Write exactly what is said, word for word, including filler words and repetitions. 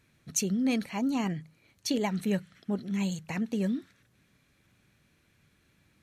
Chính nên khá nhàn, chỉ làm việc một ngày tám tiếng.